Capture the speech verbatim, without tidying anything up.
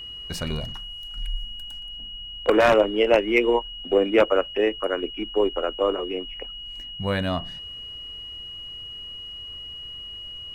Te saludan. Hola Daniela, Diego, buen día para ustedes, para el equipo y para toda la audiencia. Bueno,